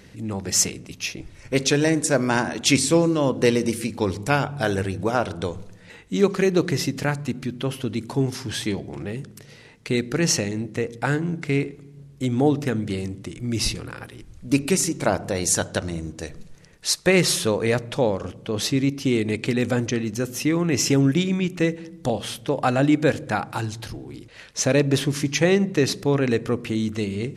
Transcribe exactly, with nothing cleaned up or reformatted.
nove sedici. Eccellenza, ma ci sono delle difficoltà al riguardo? Io credo che si tratti piuttosto di confusione che è presente anche in molti ambienti missionari. Di che si tratta esattamente? Spesso e a torto si ritiene che l'evangelizzazione sia un limite posto alla libertà altrui. Sarebbe sufficiente esporre le proprie idee